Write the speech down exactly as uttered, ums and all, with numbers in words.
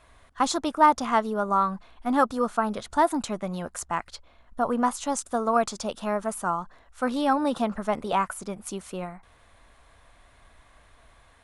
I shall be glad to have you along, and hope you will find it pleasanter than you expect, but we must trust the Lord to take care of us all, for He only can prevent the accidents you fear.